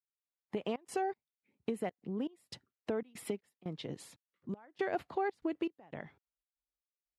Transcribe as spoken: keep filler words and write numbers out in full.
The answer is at least thirty-six inches. Larger, of course, would be better.